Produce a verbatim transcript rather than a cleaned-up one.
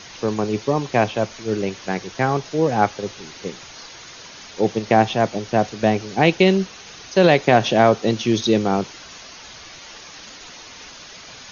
transfer money from Cash App to your linked bank account for Afterpay payments. Open Cash App and tap the banking icon, select Cash Out and choose the amount